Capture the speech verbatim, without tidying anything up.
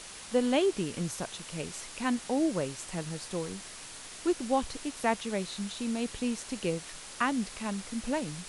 The lady in such a case can always tell her story, with what exaggeration she may please to give, and can complain